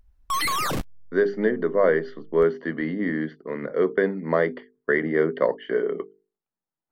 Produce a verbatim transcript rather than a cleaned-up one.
This new device was to be used on the Open Mic radio talk show.